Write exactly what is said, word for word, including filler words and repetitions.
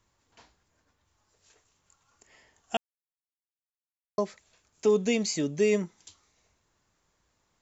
Тудым-сюдым.